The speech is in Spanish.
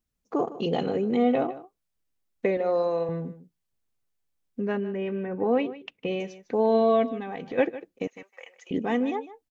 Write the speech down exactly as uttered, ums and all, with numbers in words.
y gano dinero, pero donde me voy es por Nueva York, es en Pensilvania,